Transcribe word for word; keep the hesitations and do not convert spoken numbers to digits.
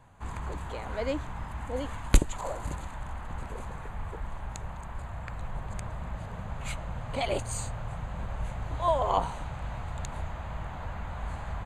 Okay, ready? Ready? Kill it! Oh!